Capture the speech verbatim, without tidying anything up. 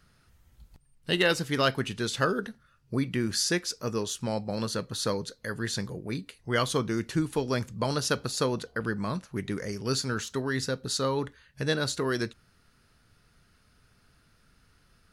Hey guys, if you like what you just heard, we do six of those small bonus episodes every single week. We also do two full-length bonus episodes every month. We do a listener stories episode and then a story that